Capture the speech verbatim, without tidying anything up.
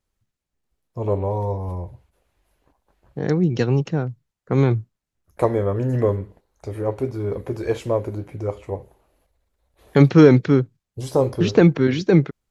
Oh là là. Eh oui, Guernica, quand même. Quand même, un minimum. T'as vu un peu de, un peu de Eshma, un peu de pudeur, tu vois. Un peu, un peu. Juste un peu. Juste un peu, juste un peu.